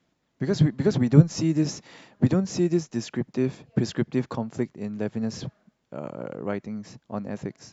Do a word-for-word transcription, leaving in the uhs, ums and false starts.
Because we because we don't see this we don't see this descriptive prescriptive conflict in Levinas uh, writings on ethics.